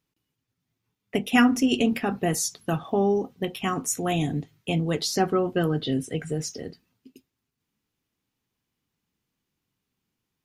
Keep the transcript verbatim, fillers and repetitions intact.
The county encompassed the whole the count's land, in which several villages existed.